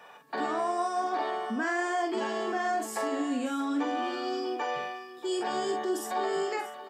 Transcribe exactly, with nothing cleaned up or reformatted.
止まりますように君と好きな